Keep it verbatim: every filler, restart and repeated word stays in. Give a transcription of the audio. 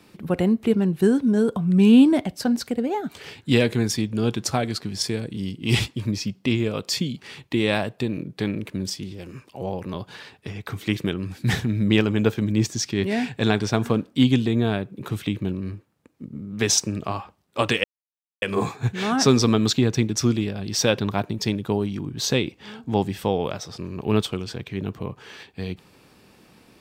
Hvordan bliver man ved med at mene, at sådan skal det være? Ja, kan man sige, noget af det tragiske, vi ser i, i, i kan man sige, det her årti, det er, at den, den kan man sige, overordnede øh, konflikt mellem mere eller mindre feministiske yeah. anlagte samfund, ikke længere er en konflikt mellem Vesten og, og det andet. Sådan som man måske har tænkt det tidligere, især den retning tingene går i U S A, hvor vi får altså sådan undertrykkelse af kvinder på øh,